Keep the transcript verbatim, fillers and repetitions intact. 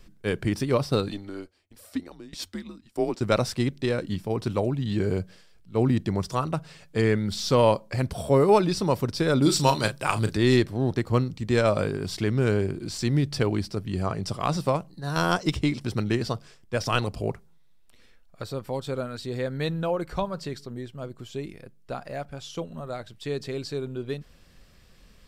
øh, P E T også havde en, øh, en finger med i spillet i forhold til, hvad der skete der, i forhold til lovlige, øh, lovlige demonstranter. Øhm, så han prøver ligesom at få det til at lyde som om, at ah, men det, uh, det er kun de der øh, slemme semi-terrorister, vi har interesse for. Nej, ikke helt, hvis man læser deres egen rapport. Og så fortsætter han og siger her, men når det kommer til ekstremisme, har vi kunne se, at der er personer, der accepterer at talesætte nødvendigt.